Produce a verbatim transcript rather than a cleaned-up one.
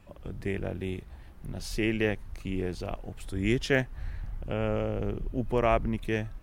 delali naselje, ki je za obstoječe uh, uporabnike